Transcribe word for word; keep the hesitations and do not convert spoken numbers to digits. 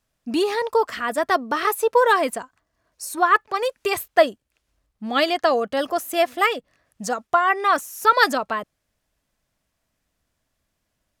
बिहानको खाजा त बासी पो रहेछ, स्वाद पनि त्यस्तै। मैले त होटलको सेफलाई झपार्नसम्म झपारेँ।